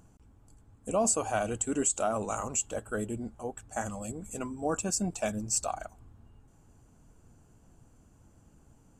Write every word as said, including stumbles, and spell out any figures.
It also had a Tudor-style lounge decorated in oak panelling in a mortise and tenon style.